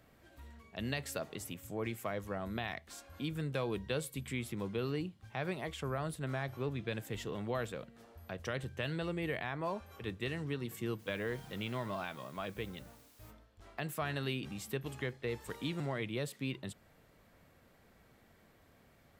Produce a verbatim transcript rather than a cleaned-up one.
And next up is the forty-five round mags. Even though it does decrease the mobility, having extra rounds in the mag will be beneficial in Warzone. I tried the ten millimeter ammo, but it didn't really feel better than the normal ammo in my opinion. And finally, the stippled grip tape for even more A D S speed and